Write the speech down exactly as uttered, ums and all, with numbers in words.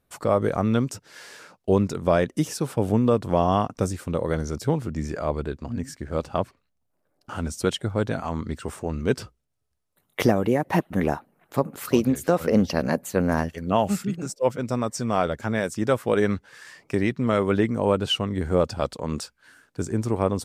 Aufgabe annimmt. Und weil ich so verwundert war, dass ich von der Organisation, für die sie arbeitet, noch nichts gehört habe, Hannes Zwetschge heute am Mikrofon mit Claudia Peppmüller vom Friedensdorf okay, International. Genau, Friedensdorf International. Da kann ja jetzt jeder vor den Geräten mal überlegen, ob er das schon gehört hat. Und das Intro hat uns